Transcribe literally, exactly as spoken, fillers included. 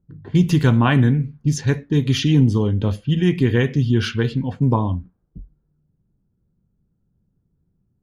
Kritiker meinen, dies hätte geschehen sollen, da viele Geräte hier Schwächen offenbaren.